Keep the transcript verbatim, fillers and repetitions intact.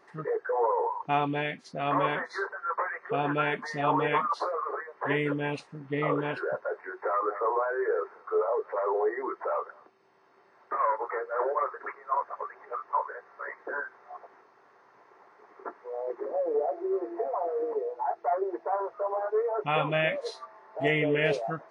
Almax, Almax, Almax, Almax, Game Master, Game Master. I thought you were talking to somebody else, because I was talking when you were talking. Oh, okay. I wanted to, you know, somebody can know that thing. Almax, Game Master,